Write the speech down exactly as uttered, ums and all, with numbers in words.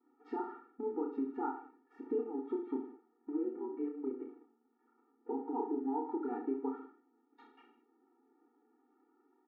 cha n'ụbọchị taa site n'ụtụtụ ruo n'oge mgbede. Oke okpomọkụ ga-adịkwa.